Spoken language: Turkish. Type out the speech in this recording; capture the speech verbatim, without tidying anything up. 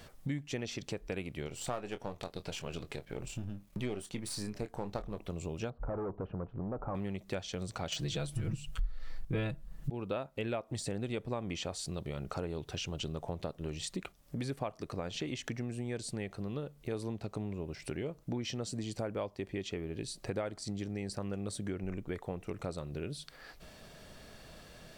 Büyükçene şirketlere gidiyoruz. Sadece kontaklı taşımacılık yapıyoruz. Hı hı. Diyoruz ki biz sizin tek kontak noktanız olacağız. Karayolu taşımacılığında kamyon ihtiyaçlarınızı karşılayacağız diyoruz. Hı. Ve burada elli altmış senedir yapılan bir iş aslında bu, yani karayolu taşımacılığında kontaklı lojistik. Bizi farklı kılan şey, iş gücümüzün yarısına yakınını yazılım takımımız oluşturuyor. Bu işi nasıl dijital bir altyapıya çeviririz? Tedarik zincirinde insanların nasıl görünürlük ve kontrol kazandırırız?